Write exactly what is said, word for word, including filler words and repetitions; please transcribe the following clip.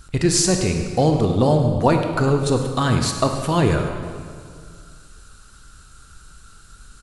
It is setting all the long white curves of ice afire.